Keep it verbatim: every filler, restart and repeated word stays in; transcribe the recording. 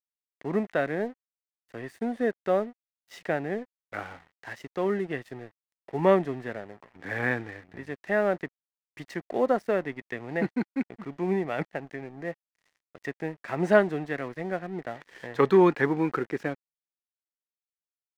보름달은 저의 순수했던 시간을 아. 다시 떠올리게 해주는 고마운 존재라는 거. 네네. 이제 태양한테 빛을 꽂아 써야 되기 때문에 그 부분이 마음에 안 드는데 어쨌든 감사한 존재라고 생각합니다. 네. 저도 대부분 그렇게 생각.